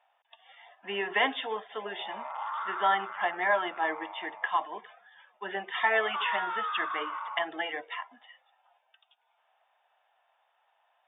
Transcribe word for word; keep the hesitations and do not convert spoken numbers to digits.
The eventual solution, designed primarily by Richard Cobbold, was entirely transistor-based and later patented.